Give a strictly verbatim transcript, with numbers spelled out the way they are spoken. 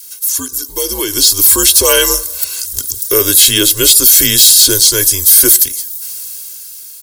For, by the way, this is the first time uh, that she has missed the feast since nineteen fifty.